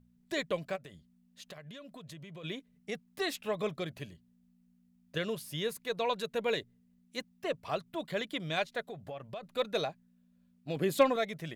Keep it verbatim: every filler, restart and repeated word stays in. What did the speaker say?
ଏତେ ଟଙ୍କା ଦେଇ ଷ୍ଟାଡିୟମକୁ ଯିବି ବୋଲି ଏତେ ଷ୍ଟ୍ରଗଲ୍ କରିଥିଲି, ତେଣୁ ସି.ଏସ୍.କେ. ଦଳ ଯେତେବେଳେ ଏତେ ଫାଲ୍‌ତୁ ଖେଳିକି ମ୍ୟାଚ୍‌ଟାକୁ ବରବାଦ କରିଦେଲା, ମୁଁ ଭୀଷଣ ରାଗିଥିଲି ।